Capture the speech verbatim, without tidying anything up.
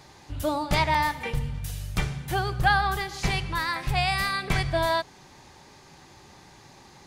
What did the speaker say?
People that I meet who go to shake my hand with a